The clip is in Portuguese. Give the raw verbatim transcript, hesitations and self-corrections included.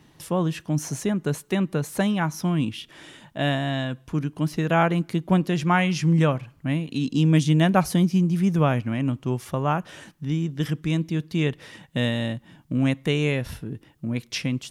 portfólios com sessenta, setenta, cem ações, uh, por considerarem que quantas mais melhor, não é? E imaginando ações individuais, não é? Não estou a falar de de repente eu ter uh, um E T F, um Exchange